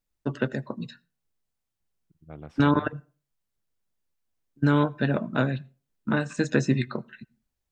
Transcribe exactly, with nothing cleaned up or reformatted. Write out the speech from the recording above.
tu propia comida. La No, lasaña. no, pero a ver, más específico.